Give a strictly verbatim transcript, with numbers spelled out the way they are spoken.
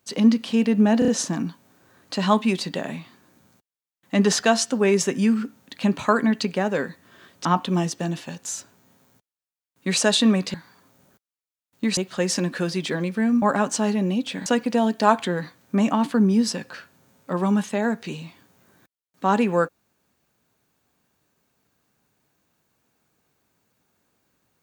It's indicated medicine to help you today. And discuss the ways that you can partner together to optimize benefits. Your session may take, your take place in a cozy journey room or outside in nature. A psychedelic doctor may offer music, aromatherapy, body work,